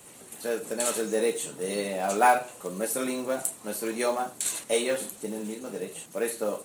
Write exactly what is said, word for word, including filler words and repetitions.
Entonces tenemos el derecho de hablar con nuestra lengua, nuestro idioma, ellos tienen el mismo derecho. Por esto